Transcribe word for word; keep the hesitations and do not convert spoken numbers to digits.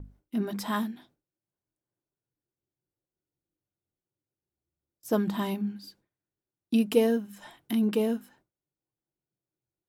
in the ten. Sometimes you give and give,